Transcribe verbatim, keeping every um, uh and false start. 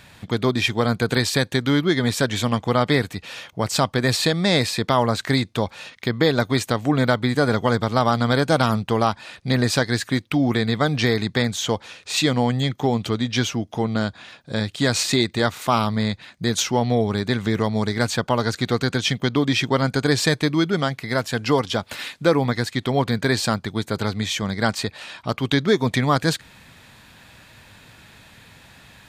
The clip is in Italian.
dodici quarantatré settecentoventidue, che i messaggi sono ancora aperti, WhatsApp ed sms. Paola ha scritto: che bella questa vulnerabilità della quale parlava Anna Maria Tarantola nelle Sacre Scritture, nei Vangeli, penso siano ogni incontro di Gesù con eh, chi ha sete, ha fame del suo amore, del vero amore. Grazie a Paola che ha scritto al tre tre cinque dodici quarantatré settecentoventidue, ma anche grazie a Giorgia da Roma che ha scritto: molto interessante questa trasmissione. Grazie a tutte e due, continuate a